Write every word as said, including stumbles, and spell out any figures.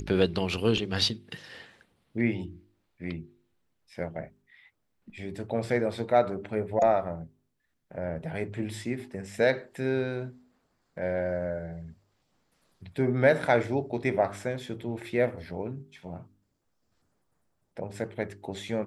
Ils peuvent être dangereux, j'imagine. Oui, oui, c'est vrai. Je te conseille dans ce cas de prévoir euh, des répulsifs d'insectes, euh, de te mettre à jour côté vaccin, surtout fièvre jaune, tu vois. Donc, cette précaution